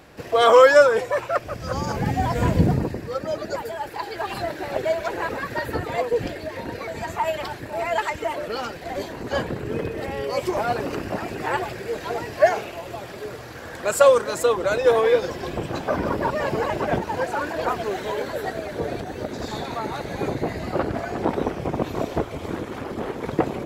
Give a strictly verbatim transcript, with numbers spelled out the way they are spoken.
Pues oye. نصور نصور عليه هو يلا